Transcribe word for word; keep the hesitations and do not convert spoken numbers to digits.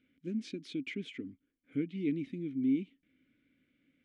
Then said Sir Tristram, Heard ye anything of me?